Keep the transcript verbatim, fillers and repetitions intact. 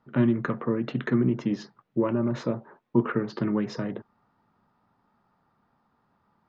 Unincorporated communities: Wanamassa, Oakhurst, and Wayside.